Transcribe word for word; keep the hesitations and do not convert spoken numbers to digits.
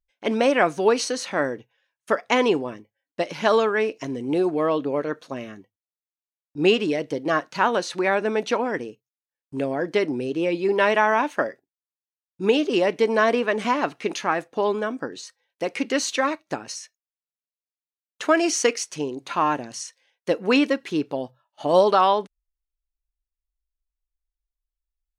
and made our voices heard for anyone but Hillary and the New World Order plan. Media did not tell us we are the majority, nor did media unite our effort. Media did not even have contrived poll numbers that could distract us. twenty sixteen taught us that we the people hold all